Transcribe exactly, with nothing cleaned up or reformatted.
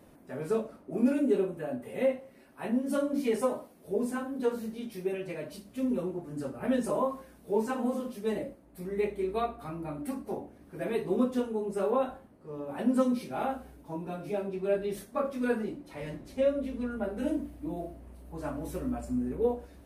자, 그래서 오늘은 여러분들한테 안성시에서 고삼 저수지 주변을 제가 집중 연구 분석을 하면서 고삼 호수 주변에 둘레길과 관광특구, 그 다음에 농어촌공사와 그 안성시가 건강휴양지구라든지 숙박지구라든지 자연체험지구를 만드는 요 고삼 호수를 말씀드리고,